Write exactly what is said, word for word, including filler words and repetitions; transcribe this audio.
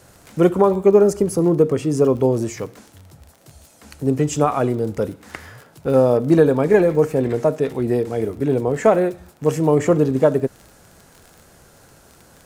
Vă recomand culcători, în schimb, să nu depășiți zero virgulă douăzeci și opt din pricina alimentării. Bilele mai grele vor fi alimentate o idee mai greu. Bilele mai ușoare vor fi mai ușor de ridicat decât